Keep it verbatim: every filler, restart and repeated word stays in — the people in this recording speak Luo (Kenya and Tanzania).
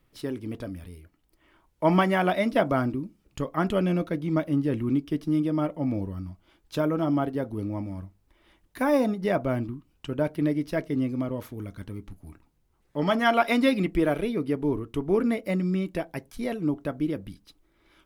achiel gi mita mia ariyo. Omanyala en jabandu, to anto aneno ka gima en jaluo nikech nyinge mar omurwano chalo na mar jagweng'wa moro. Ka en jabandu, to dakine gi chake nying mar Wafula kata Wepukulu. Omanyala en jahigni piero ariyo gi aboro, to borne en mita achiel nukta abiriyo abich.